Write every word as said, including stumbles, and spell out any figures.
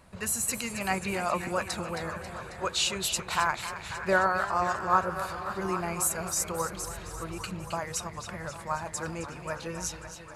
This is to give you an idea of what to wear, what shoes to pack. There are a lot of really nice uh, stores where you can buy yourself a pair of flats or maybe wedges.